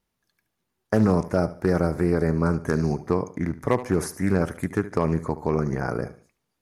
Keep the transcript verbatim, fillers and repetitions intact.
È nota per avere mantenuto il proprio stile architettonico coloniale.